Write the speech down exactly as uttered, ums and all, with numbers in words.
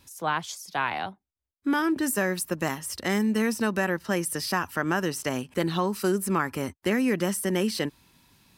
slash style. Mom deserves the best, and there's no better place to shop for Mother's Day than Whole Foods Market. They're your destination